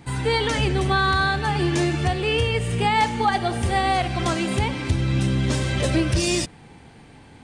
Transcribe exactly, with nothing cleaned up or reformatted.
De lo inhumano y lo infeliz que puedo ser, como dice,